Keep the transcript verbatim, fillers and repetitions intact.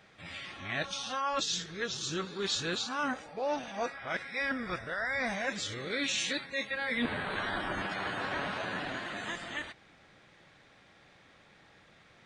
It's us, yes, we says, our boy, I came, but there I had, so we should take it again.